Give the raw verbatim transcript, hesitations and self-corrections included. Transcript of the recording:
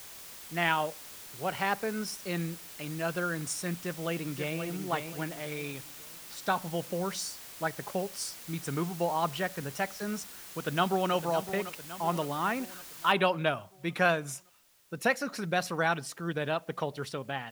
Now, what happens in another incentive-laden game, like when a stoppable force, like the Colts, meets a movable object in the Texans with the number one overall pick on the line? I don't know, because the Texans could mess around and screw that up. The Colts are so bad.